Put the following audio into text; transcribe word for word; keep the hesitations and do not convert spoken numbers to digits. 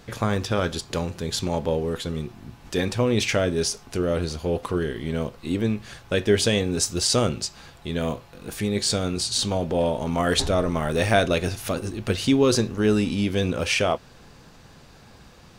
clientele, I just don't think small ball works. I mean, D'Antoni's tried this throughout his whole career. You know, even like they're saying this, the Suns. You know, the Phoenix Suns, small ball, Amari Stoudemire. They had like a, but he wasn't really even a shot.